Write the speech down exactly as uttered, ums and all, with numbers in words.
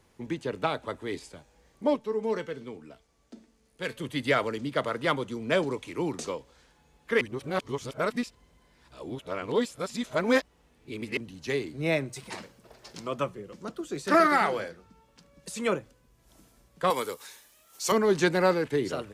Un bicchiere d'acqua questa. Molto rumore per nulla. Per tutti i diavoli, mica parliamo di un neurochirurgo. Credo che lo sapardis. A noi sta si fanno i mi D J. Niente, caro. No, davvero. Ma tu sei sempre... Signore. Comodo. Sono il generale Taylor. Salve.